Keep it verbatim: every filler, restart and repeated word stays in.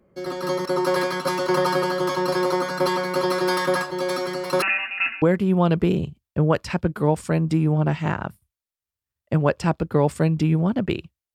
Where do you want to be? And what type of girlfriend do you want to have? And what type of girlfriend do you want to be?